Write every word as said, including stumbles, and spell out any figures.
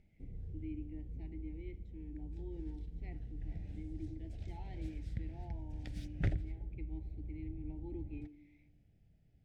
Devi ringraziare di averci il lavoro, certo cioè, devo ringraziare, però neanche posso tenermi un lavoro che